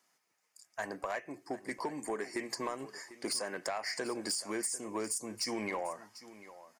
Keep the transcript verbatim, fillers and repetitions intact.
Einem breiten Publikum wurde Hindman durch seine Darstellung des Wilson Wilson Junior